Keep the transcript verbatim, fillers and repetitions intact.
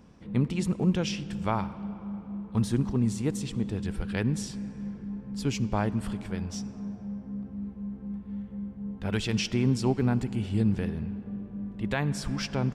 nimmt diesen Unterschied wahr und synchronisiert sich mit der Differenz zwischen beiden Frequenzen. Dadurch entstehen sogenannte Gehirnwellen, die deinen Zustand